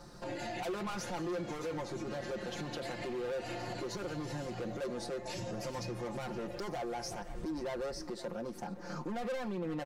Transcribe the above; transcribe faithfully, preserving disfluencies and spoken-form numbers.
Además, también podemos disfrutar de otras muchas actividades que se organizan y que en Play Music les vamos a informar de todas las actividades que se organizan. Una gran iluminación